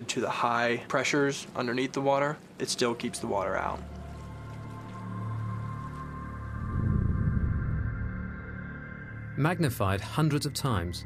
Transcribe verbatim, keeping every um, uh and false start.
to the high pressures underneath the water, it still keeps the water out. Magnified hundreds of times,